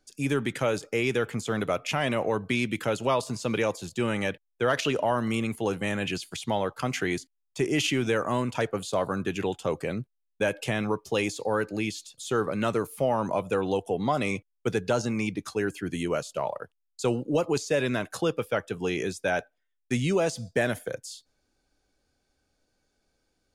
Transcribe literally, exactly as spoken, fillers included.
either because A, they're concerned about China, or B, because, well, since somebody else is doing it, there actually are meaningful advantages for smaller countries to issue their own type of sovereign digital token that can replace or at least serve another form of their local money, but that doesn't need to clear through the U S dollar. So what was said in that clip effectively is that the U S benefits